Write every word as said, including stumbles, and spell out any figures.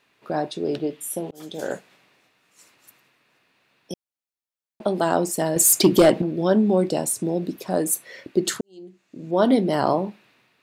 graduated cylinder. It allows us to get one more decimal because between one milliliter